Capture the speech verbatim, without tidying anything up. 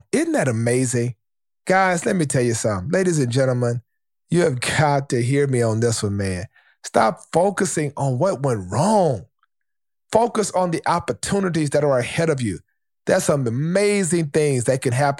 Isn't that amazing? Guys, let me tell you something. Ladies and gentlemen, you have got to hear me on this one, man. Stop focusing on what went wrong. Focus on the opportunities that are ahead of you. There's some amazing things that can happen